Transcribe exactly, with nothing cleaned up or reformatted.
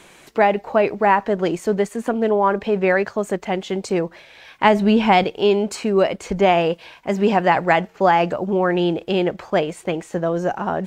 spread quite rapidly. So this is something to want to pay very close attention to as we head into today, as we have that red flag warning in place, thanks to those uh,